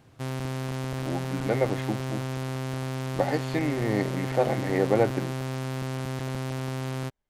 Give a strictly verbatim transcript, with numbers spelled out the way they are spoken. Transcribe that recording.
وباللي انا بشوفه بحس ان ان فعلا هي بلد